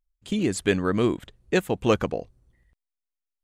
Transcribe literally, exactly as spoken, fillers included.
Key has been removed, if applicable.